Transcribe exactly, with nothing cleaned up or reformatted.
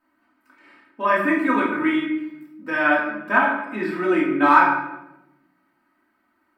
Well, I think you'll agree that that is really not